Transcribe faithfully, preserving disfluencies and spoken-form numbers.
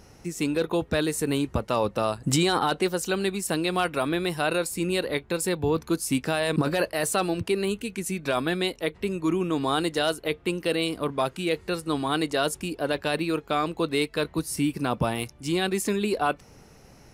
किसी सिंगर को पहले से नहीं पता होता। जी हां, आतिफ असलम ने भी संगे मार ड्रामे में हर हर सीनियर एक्टर से बहुत कुछ सीखा है, मगर ऐसा मुमकिन नहीं कि किसी ड्रामे में एक्टिंग गुरु नुमान एजाज एक्टिंग करें और बाकी एक्टर्स नुमान एजाज की अदाकारी और काम को देखकर कुछ सीख ना पाएं। जी हां, रिसेंटली